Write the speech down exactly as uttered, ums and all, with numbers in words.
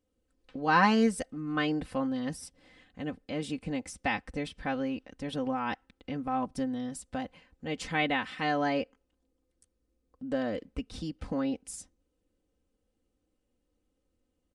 wise mindfulness. And as you can expect, there's probably, there's a lot involved in this, but I'm going to try to highlight the, the key points.